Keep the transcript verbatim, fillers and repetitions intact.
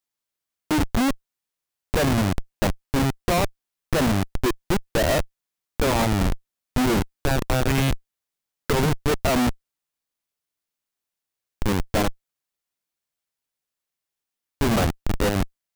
cần chăm sóc, cần sự giúp đỡ, còn người Samari đối với ông người ta nhưng mà đêm